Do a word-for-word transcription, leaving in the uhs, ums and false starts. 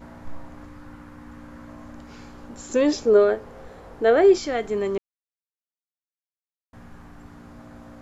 смешно давай еще один анекдот